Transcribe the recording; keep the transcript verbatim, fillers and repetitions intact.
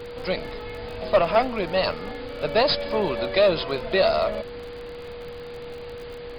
drink. For a hungry man, the best food goes with beer.